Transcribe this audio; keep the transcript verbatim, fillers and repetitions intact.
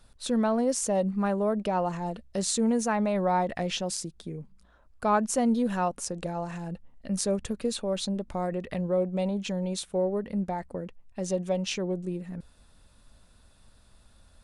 Sir Melias said, My lord Galahad, as soon as I may ride I shall seek you. God send you health, said Galahad, and so took his horse and departed, and rode many journeys forward and backward, as adventure would lead him.